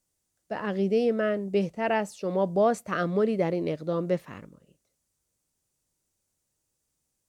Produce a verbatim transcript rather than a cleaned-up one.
به عقیده من بهتر است شما باز تأملی در این اقدام بفرمایید.